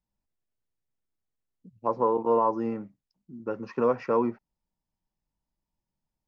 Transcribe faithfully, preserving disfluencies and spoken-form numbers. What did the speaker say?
حصل والله العظيم. بقت مشكلة وحشة أوي.